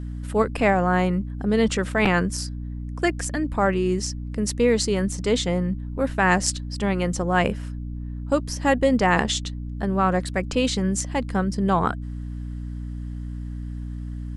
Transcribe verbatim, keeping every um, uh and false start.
Fort Caroline, A Miniature France, Cliques and Parties, Conspiracy and Sedition were fast stirring into life. Hopes had been dashed, and wild expectations had come to naught.